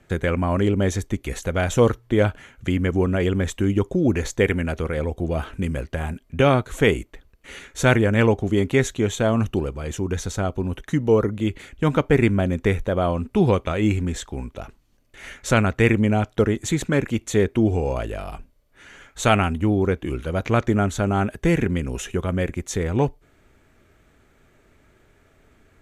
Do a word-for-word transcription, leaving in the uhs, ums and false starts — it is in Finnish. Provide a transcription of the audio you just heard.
Asetelma on ilmeisesti kestävää sorttia. Viime vuonna ilmestyi jo kuudes Terminator-elokuva nimeltään Dark Fate. Sarjan elokuvien keskiössä on tulevaisuudessa saapunut kyborgi, jonka perimmäinen tehtävä on tuhota ihmiskunta. Sana Terminaattori siis merkitsee tuhoajaa. Sanan juuret yltävät latinan sanaan terminus, joka merkitsee loppu.